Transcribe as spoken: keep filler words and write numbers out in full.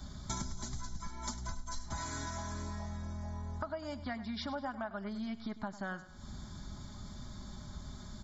آقای گنجی، شما در مقاله که پس از